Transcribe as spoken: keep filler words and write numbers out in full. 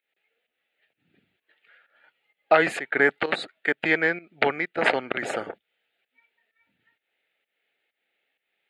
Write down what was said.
Hay secretos que tienen bonita sonrisa.